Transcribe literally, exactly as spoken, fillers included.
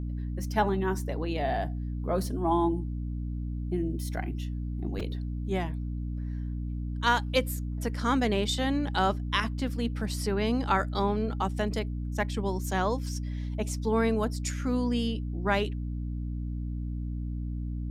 is telling us that we are gross and wrong and strange and weird. Yeah. Uh, it's, it's a combination of actively pursuing our own authentic sexual selves, exploring what's truly right